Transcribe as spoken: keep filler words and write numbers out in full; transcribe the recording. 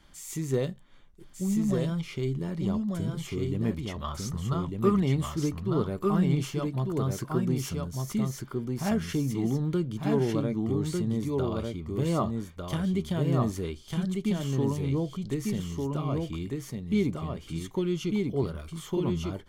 size uyumayan size şeyler yaptığını söyleme biçimi aslında. Söyleme Örneğin biçimi sürekli aslında. olarak Örneğin aynı işi yapmaktan sıkıldıysanız, siz her şey yolunda gidiyor her olarak yolunda görseniz dahi veya kendi kendinize kendi hiçbir sorun yok deseniz sorun dahi, deseniz bir gün dahi, psikolojik bir olarak psikolojik